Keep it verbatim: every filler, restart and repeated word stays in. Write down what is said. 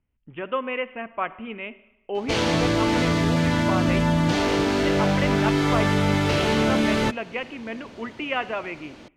ਜਦੋਂ ਮੇਰੇ ਸਹਿਪਾਠੀ ਨੇ ਉਹੀ ਉਂਗਲ ਆਪਣੇ ਮੂੰਹ ਵਿੱਚ ਪਾ ਲਈ ਤੇ ਆਪਣੇ ਨੱਕ ਪਾਈ ਤਾਂ ਮੈਨੂੰ ਲੱਗਿਆ ਕਿ ਮੈਨੂੰ ਉਲਟੀ ਆ ਜਾਵੇਗੀ।